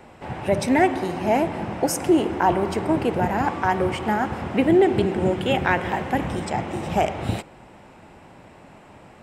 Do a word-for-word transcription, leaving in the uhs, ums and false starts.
रचना की है उसकी आलोचकों के द्वारा आलोचना विभिन्न बिंदुओं के आधार पर की जाती है।